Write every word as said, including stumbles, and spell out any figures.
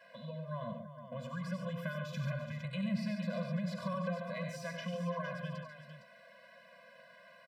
Laurent was recently found to have been innocent of misconduct and sexual harassment